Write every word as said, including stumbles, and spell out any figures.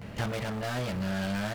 ทำไมทำได้อย่างนั้น